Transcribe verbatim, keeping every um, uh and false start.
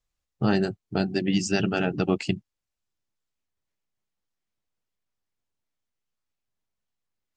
Aynen. Ben de bir izlerim herhalde, bakayım.